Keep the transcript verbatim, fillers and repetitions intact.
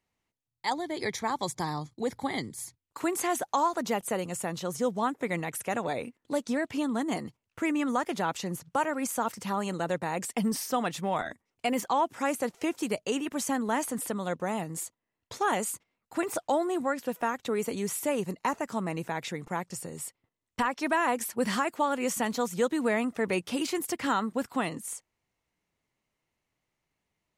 Elevate your travel style with Quince. Quince has all the jet-setting essentials you'll want for your next getaway, like European linen, premium luggage options, buttery soft Italian leather bags, and so much more. And is all priced at fifty to eighty percent less than similar brands. Plus, Quince only works with factories that use safe and ethical manufacturing practices. Pack your bags with high-quality essentials you'll be wearing for vacations to come with Quince.